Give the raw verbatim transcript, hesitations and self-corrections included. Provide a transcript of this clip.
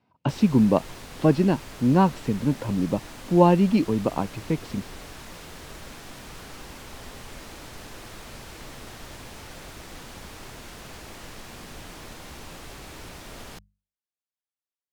ꯑꯁꯤꯒꯨꯝꯕ ꯐꯖꯅ ꯉꯥꯛ-ꯁꯦꯟꯗꯨꯅ ꯊꯝꯂꯤꯕ ꯄꯨꯋꯥꯔꯤꯒꯤ ꯑꯣꯏꯕ ꯑꯥꯔꯇꯤꯐꯦꯛꯁꯤꯡ